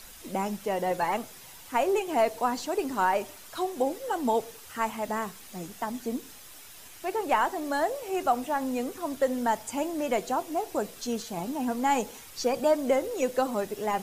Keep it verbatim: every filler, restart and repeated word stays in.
đang chờ đợi bạn. Hãy liên hệ qua số điện thoại không bốn năm một hai hai ba bảy tám chín. Quý khán giả thân mến, hy vọng rằng những thông tin mà Tech Media Job Network chia sẻ ngày hôm nay sẽ đem đến nhiều cơ hội việc làm